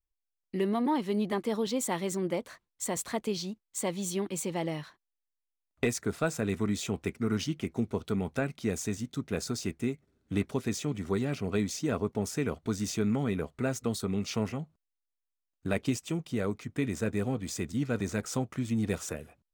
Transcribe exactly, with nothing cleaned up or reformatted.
Le moment est venu d'interroger sa raison d'être, sa stratégie, sa vision et ses valeurs. Est-ce que face à l'évolution technologique et comportementale qui a saisi toute la société, les professions du voyage ont réussi à repenser leur positionnement et leur place dans ce monde changeant ? La question qui a occupé les adhérents du C E D I V a des accents plus universels.